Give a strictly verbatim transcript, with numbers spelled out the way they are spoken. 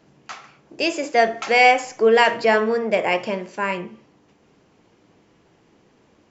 This is the best Gulab Jamun that I can find